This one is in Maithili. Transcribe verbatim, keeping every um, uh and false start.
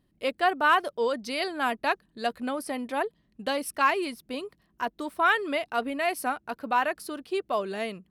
एकर बाद ओ जेल नाटक 'Lucknow central', 'the sky is pink' आ 'तूफान' मे अभिनयसँ अखबारक सुर्खी पओलनि।